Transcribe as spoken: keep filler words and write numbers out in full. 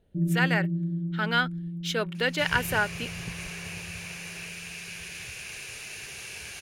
जाल्यार हांगां शब्द जे आसा तीं